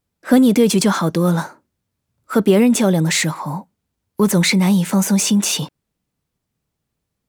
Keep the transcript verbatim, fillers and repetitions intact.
和你对局就好多了，和别人较量的时候，我总是难以放松心情。